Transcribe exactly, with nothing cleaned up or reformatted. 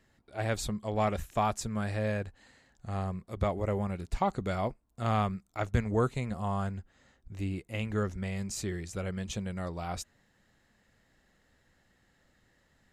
I have some a lot of thoughts in my head um, about what I wanted to talk about. Um, I've been working on the Anger of Man series that I mentioned in our last